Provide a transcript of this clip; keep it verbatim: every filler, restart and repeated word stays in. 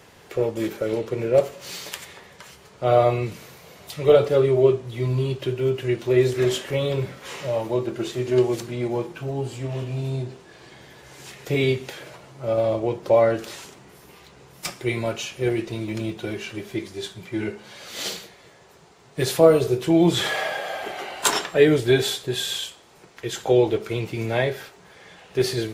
probably if I open it up. Um, I'm going to tell you what you need to do to replace this screen, uh, what the procedure would be, what tools you would need, tape, uh, what part, pretty much everything you need to actually fix this computer. As far as the tools, I use this, this is called a painting knife. This is